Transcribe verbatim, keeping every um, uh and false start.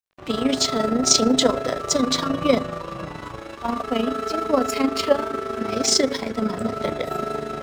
比喻成行走的正昌院。往回经过餐车，来是排得满满的人，